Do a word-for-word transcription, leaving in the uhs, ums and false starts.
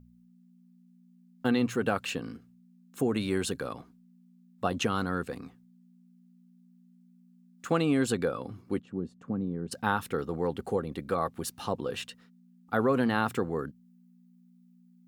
An Introduction, forty years ago, by John Irving. Twenty years ago, which was twenty years after The World According to Garp was published, I wrote an afterword